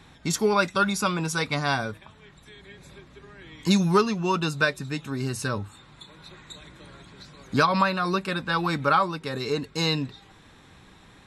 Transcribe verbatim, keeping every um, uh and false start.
He scored like thirty something in the second half. He really willed us back to victory himself. Y'all might not look at it that way, but I look at it. And, and